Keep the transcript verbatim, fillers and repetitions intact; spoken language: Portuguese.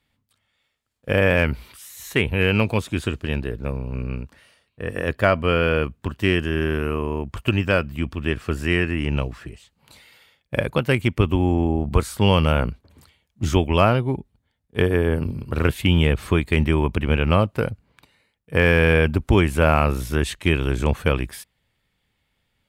Eh, sim, eh, não conseguiu surpreender. Não, eh, acaba por ter eh, oportunidade de o poder fazer e não o fez. Eh, quanto à equipa do Barcelona, jogo largo, eh, Rafinha foi quem deu a primeira nota, eh, depois à asa esquerda João Félix